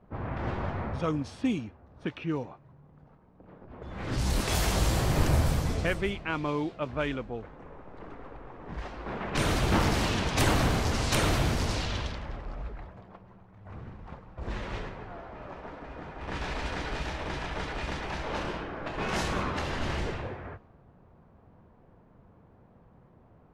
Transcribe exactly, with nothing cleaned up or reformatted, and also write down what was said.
Zone C secure. Heavy ammo available.